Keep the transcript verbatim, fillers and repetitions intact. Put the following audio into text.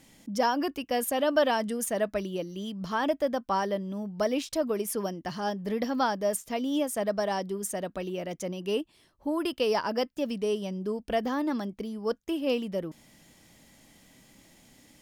ಜಾಗತಿಕ ಸರಬರಾಜು ಸರಪಳಿಯಲ್ಲಿ ಭಾರತದ ಪಾಲನ್ನು ಬಲಿಷ್ಠಗೊಳಿಸುವಂತಹ ದೃಢವಾದ ಸ್ಥಳೀಯ ಸರಬರಾಜು ಸರಪಳಿಯ ರಚನೆಗೆ ಹೂಡಿಕೆಯ ಅಗತ್ಯವಿದೆ ಎಂದು ಪ್ರಧಾನಮಂತ್ರಿ ಒತ್ತಿ ಹೇಳಿದರು.